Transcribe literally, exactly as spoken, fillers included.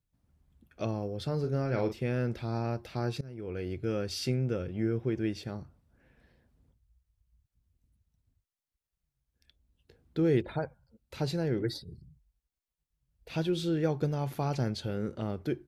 呃，我上次跟他聊天，他他现在有了一个新的约会对象。对他，他现在有一个新，他就是要跟他发展成呃，对